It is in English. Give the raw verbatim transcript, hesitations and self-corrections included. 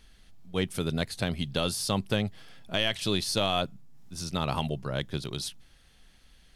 wait for the next time he does something. I actually saw, this is not a humble brag because it was